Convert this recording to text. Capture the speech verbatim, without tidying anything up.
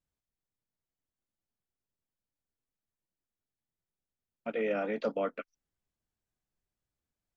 अरे यार ये तो बहुत